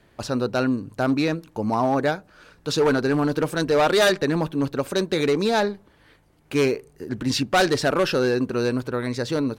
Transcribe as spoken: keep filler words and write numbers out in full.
pasando tan, tan bien como ahora. Entonces, bueno, tenemos nuestro frente barrial, tenemos nuestro frente gremial, que el principal desarrollo de dentro de nuestra organización,